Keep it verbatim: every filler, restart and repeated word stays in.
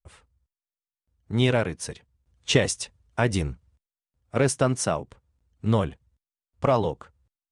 Нейрорыцарь. Часть один. Рестанцауп. ноль. Пролог.